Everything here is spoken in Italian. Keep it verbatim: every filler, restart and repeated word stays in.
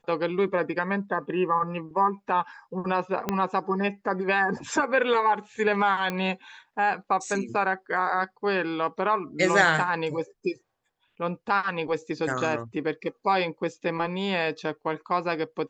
che lui praticamente apriva ogni volta una, una saponetta diversa per lavarsi le mani, eh, fa sì. pensare a, a quello, però esatto. lontani questi, lontani questi soggetti, no. perché poi in queste manie c'è qualcosa che potrebbe